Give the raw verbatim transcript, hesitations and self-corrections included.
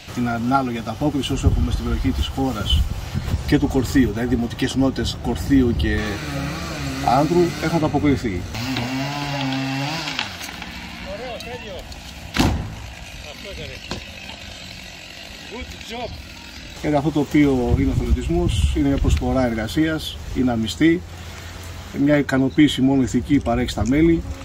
την ανάλογα απόκριση όσο έχουμε στην περιοχή της χώρας και του Κορθείου, δηλαδή δημοτικές ενότητες Κορθείου και Άνδρου έχουν αποκριθεί. Ωραίο, τέλειο. Αυτό έκανε. Good job. Γιατί αυτό το οποίο είναι ο αθλητισμός είναι μια προσφορά εργασίας, είναι αμυστή, μια ικανοποίηση μόνο ηθική παρέχει στα μέλη.